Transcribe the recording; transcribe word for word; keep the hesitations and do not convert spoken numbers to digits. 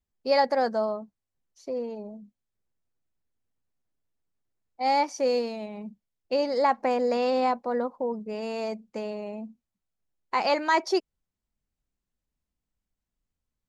Y el otro dos. Sí. Eh, sí. Y la pelea por los juguetes. Ah, el más chiquito,